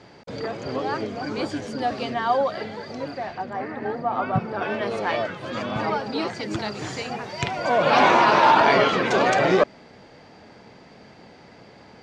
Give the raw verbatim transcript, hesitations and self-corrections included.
Wir sitzen da genau ungefähr rein drüber, aber auf der anderen Seite. Wir sitzen da gesehen.